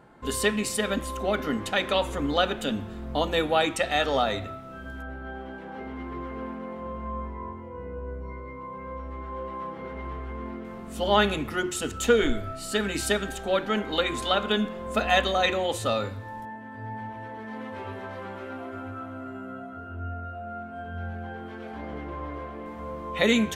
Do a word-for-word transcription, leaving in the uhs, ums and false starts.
The seventy-seventh Squadron take off from Laverton on their way to Adelaide. Flying in groups of two, seventy-seventh Squadron leaves Laverton for Adelaide also. Heading